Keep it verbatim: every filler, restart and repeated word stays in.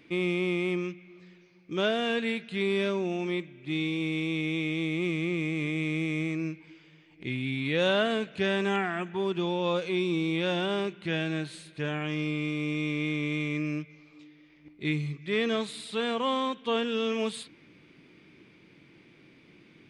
مالك يوم الدين إياك نعبد وإياك نستعين اهدنا الصراط المستقيم